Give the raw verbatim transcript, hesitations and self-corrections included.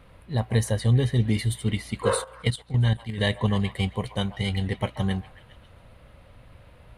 La prestación de servicios turísticos es una actividad económica importante en el departamento.